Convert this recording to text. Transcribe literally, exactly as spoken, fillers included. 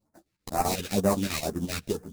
I, I don't know. I did not get the